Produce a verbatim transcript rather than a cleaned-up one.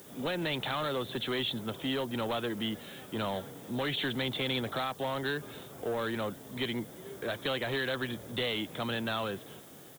when they encounter those situations in the field, you know, whether it be, you know, moisture is maintaining in the crop longer, or, you know, getting, I feel like I hear it every day coming in now is,